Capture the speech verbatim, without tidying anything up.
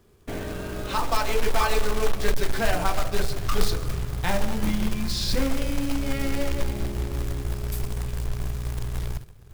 How about everybody in the room just declare? How about this? Listen. And we say